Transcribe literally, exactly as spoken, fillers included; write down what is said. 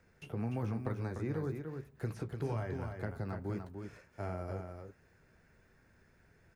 что мы можем прогнозировать концептуально, как она будет